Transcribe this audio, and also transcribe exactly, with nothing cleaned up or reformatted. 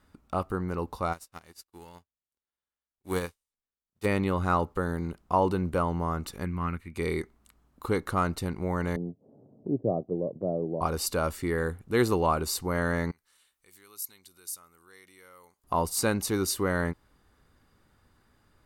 upper middle class high school with Daniel Halpern, Alden Belmont, and Monica Gate. Quick content warning. We talked a lot about a lot of stuff here. There's a lot of swearing. If you're listening to this on the radio, I'll censor the swearing.